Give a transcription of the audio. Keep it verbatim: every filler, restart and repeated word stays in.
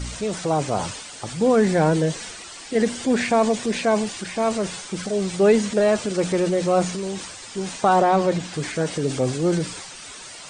E eu falava, ah, acabou já, né? Ele puxava, puxava, puxava, puxou uns dois metros daquele negócio, não, não parava de puxar aquele bagulho.